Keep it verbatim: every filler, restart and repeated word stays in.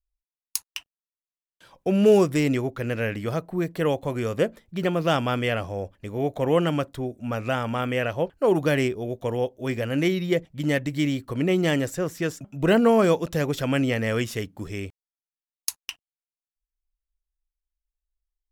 Umuthi ni gukenererio hakuhe kiroko giothe nginya mathaa ma miaraho ni gukorwo na matu mathaa ma miaraho no urugari ugukorwo uigananirie nginya digiri ikumi na inyanya Celsius. Mbura noyo utegucamania nayo ica ikuhi.